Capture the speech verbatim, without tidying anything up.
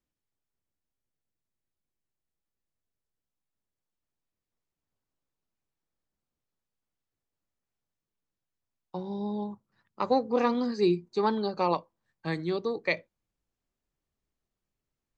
Oh, aku kurang ngeh sih. Cuman nggak kalau Hanyo tuh kayak